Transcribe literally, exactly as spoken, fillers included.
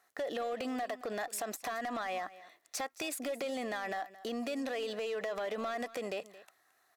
loading നടക്കുന്ന സംസ്ഥാനമായ ഛത്തീസ്ഗഡിൽ നിന്നാണ് ഇന്ത്യൻ റെയിൽവേയുടെ വരുമാനത്തിന്റെ